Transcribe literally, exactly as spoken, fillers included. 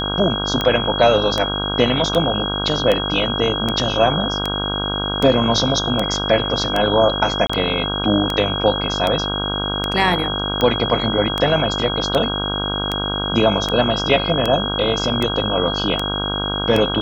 pum, súper enfocados. O sea, tenemos como muchas vertientes, muchas ramas, pero no somos como expertos en algo hasta que tú te enfoques, ¿sabes? Claro. Porque, por ejemplo, ahorita en la maestría que estoy, digamos, la maestría general es en biotecnología, pero tú